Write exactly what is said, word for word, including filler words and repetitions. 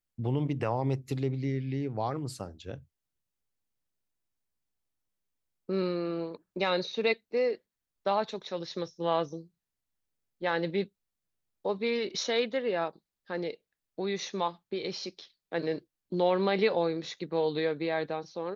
Bunun bir devam ettirilebilirliği var mı sence? Hmm, yani sürekli daha çok çalışması lazım. Yani bir o bir şeydir ya, hani uyuşma, bir eşik, hani normali oymuş gibi oluyor bir yerden sonra.